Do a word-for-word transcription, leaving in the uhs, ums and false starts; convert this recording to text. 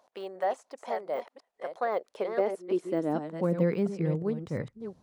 Being thus dependent, the plant can best be set up where there is your winter.